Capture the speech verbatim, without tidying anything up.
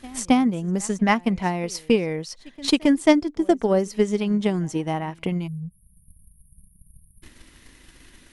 Standing Missus McIntyre's fears, she consented to the boys visiting Jonesy that afternoon.